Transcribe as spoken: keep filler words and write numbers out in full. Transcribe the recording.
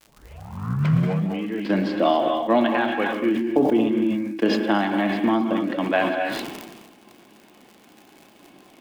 Meters installed. We're only halfway through. Hoping this time next month I can come back.